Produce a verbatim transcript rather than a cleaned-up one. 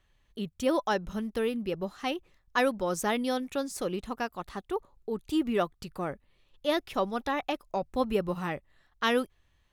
এতিয়াও অভ্যন্তৰীণ ব্যৱসায় আৰু বজাৰ নিয়ন্ত্ৰণ চলি থকা কথাটো অতি বিৰক্তিকৰ। এয়া ক্ষমতাৰ এক অপব্যৱহাৰ আৰু